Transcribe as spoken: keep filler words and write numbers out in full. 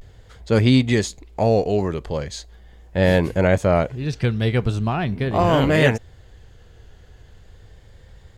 So he just all over the place. And and I thought... He just couldn't make up his mind, could he? Oh, man.